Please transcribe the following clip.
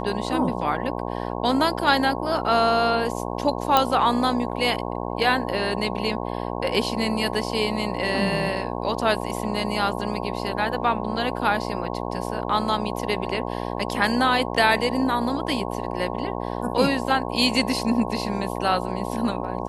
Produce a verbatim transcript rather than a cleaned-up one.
dönüşen bir varlık. Ondan kaynaklı eee, çok fazla anlam yükleyen eee, ne bileyim e, eşinin ya da şeyinin eee, o tarz isimlerini yazdırma gibi şeylerde ben bunlara karşıyım açıkçası. Anlam yitirebilir. Ha, kendine ait değerlerinin anlamı da yitirilebilir. O Tabii. yüzden iyice düşün, düşünmesi lazım insanın bence.